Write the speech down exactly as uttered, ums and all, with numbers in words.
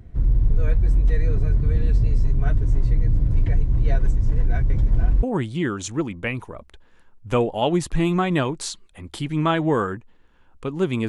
Four years really bankrupt, though always paying my notes and keeping my word, but living